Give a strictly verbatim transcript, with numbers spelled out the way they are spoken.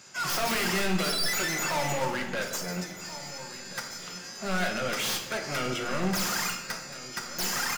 Saw me again, but couldn't call more rebets in. Alright, another spec nose room.